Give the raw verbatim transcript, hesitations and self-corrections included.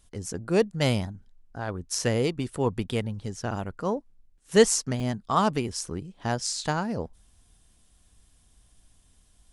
is a good man, I would say before beginning his article. This man obviously has style.